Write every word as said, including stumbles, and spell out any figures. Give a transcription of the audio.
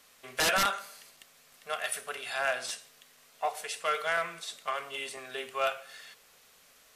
better. Not everybody has Office programs. I'm using Libre